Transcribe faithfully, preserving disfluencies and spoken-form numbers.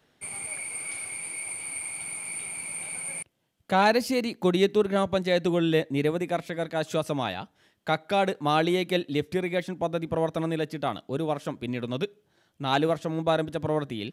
കാരശ്ശേരി കൊടിയത്തൂർ ഗ്രാമപഞ്ചായത്തുകളിലെ നിരവധി കർഷകർക്ക് ആശ്വാസമായ Kakkad Maliyekkal lift irrigation പദ്ധതി പ്രവർത്തനം നിലച്ചിട്ടാണ് ഒരു വർഷം പിന്നിടുന്നത്. നാലു വർഷം മുമ്പ് ആരംഭിച്ച പ്രവൃത്തിയിൽ